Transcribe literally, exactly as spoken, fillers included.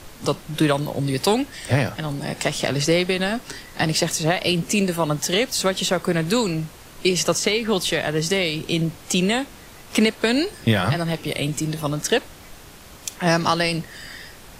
Dat doe je dan onder je tong. Ja, ja. En dan uh, krijg je L S D binnen. En ik zeg dus, hè, een tiende van een trip. Dus wat je zou kunnen doen, is dat zegeltje L S D in tienen knippen. Ja. En dan heb je een tiende van een trip. Um, alleen,